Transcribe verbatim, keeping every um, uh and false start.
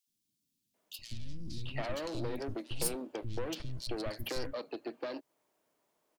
Carroll later became the first director of the Defense